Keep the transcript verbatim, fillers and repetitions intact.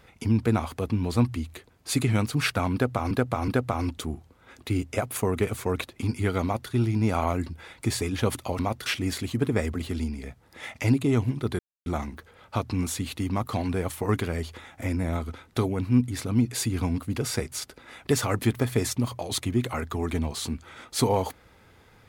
im benachbarten Mosambik. Sie gehören zum Stamm der Ban der Ban der Bantu. Die Erbfolge erfolgt in ihrer matrilinealen Gesellschaft ausschließlich über die weibliche Linie. Einige Jahrhunderte lang hatten sich die Makonde erfolgreich einer drohenden Islamisierung widersetzt. Deshalb wird bei Festen noch ausgiebig Alkohol genossen. So auch